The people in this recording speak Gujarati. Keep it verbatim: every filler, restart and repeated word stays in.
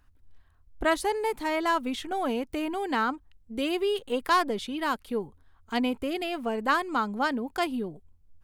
પ્રસન્ન થયેલા વિષ્ણુએ તેનું નામ દેવી એકાદશી રાખ્યું અને તેને વરદાન માંગવાનું કહ્યું.